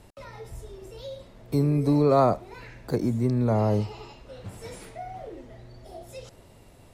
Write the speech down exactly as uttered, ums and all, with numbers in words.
Inn dul ah ka i din lai.